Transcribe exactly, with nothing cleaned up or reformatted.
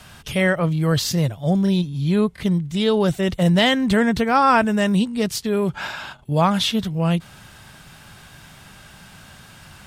care of your sin. Only you can deal with it and then turn it to God, and then he gets to wash it white.